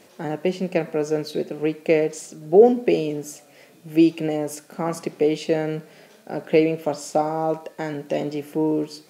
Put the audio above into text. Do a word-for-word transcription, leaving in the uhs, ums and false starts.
And a patient can present with rickets, bone pains, weakness, constipation, uh, craving for salt and tangy foods,